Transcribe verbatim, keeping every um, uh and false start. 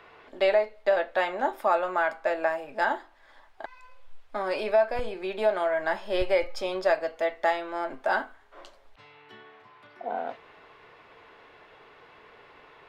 Daylight ಟೈಮ್ನ follow ಮಾಡ್ತಾ ಇಲ್ಲ ಈಗ. ಇವಾಗ ಈ ವಿಡಿಯೋ ನೋಡೋಣ ಹೇಗೆ ಚೇಂಜ್ ಆಗುತ್ತೆ ಟೈಮು ಅಂತ.